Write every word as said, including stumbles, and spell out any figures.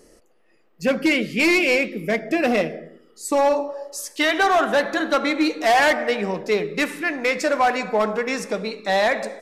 जबकि ये एक वेक्टर है। सो स्केलर और वेक्टर कभी भी ऐड नहीं होते, डिफरेंट नेचर वाली क्वांटिटीज कभी ऐड